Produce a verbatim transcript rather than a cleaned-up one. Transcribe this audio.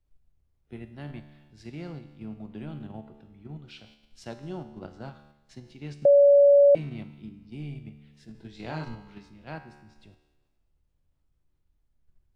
Перед нами зрелый и умудренный опытом юноша, с огнем в глазах, с интересным мышлением и идеями, с энтузиазмом, жизнерадостностью.